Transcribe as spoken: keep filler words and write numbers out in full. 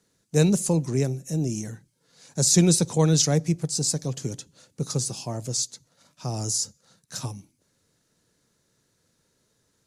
Then the full grain in the ear. As soon as the corn is ripe, he puts the sickle to it, because the harvest has come.